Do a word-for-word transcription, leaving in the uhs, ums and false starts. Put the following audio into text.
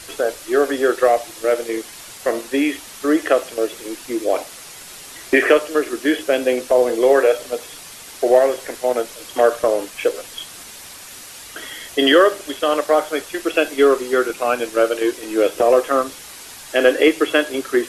percent year-over-year drop in revenue from these three customers in Q one. These customers reduced spending following lowered estimates for wireless components and smartphone shipments. In Europe, we saw an approximately two percent year-over-year decline in revenue in U S dollar terms and an eight percent increase